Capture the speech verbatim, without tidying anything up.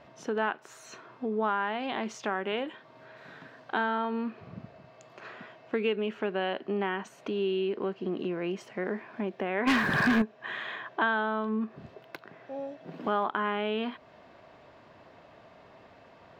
So that's why I started. Um, forgive me for the nasty looking eraser right there. um, well, I